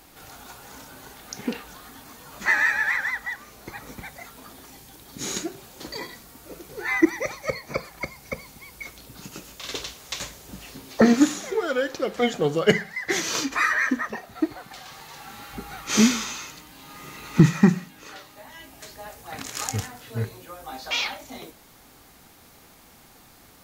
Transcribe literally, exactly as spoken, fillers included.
Mano, que peixe não sai.